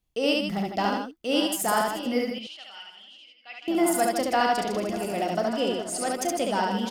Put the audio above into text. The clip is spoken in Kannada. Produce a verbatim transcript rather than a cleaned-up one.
ಏಕ್ ಘಂಟಾ ಏಕ್ ಸಾಥ್ ನಿರ್ದಿಷ್ಟವಾಗಿ ಕಠಿಣ ಸ್ವಚ್ಛತಾ ಚಟುವಟಿಕೆಗಳ ಬಗ್ಗೆ ಸ್ವಚ್ಛತೆಗಾಗಿ